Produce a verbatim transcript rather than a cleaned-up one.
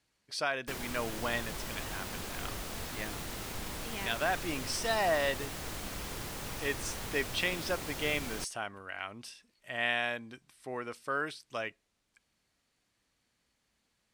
excited that we know when it's going to happen now. Yeah. Yeah. Now that being said, it's they've changed up the game this time around, and for the first like